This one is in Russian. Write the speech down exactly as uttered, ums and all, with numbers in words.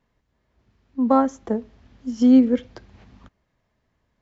баста зиверт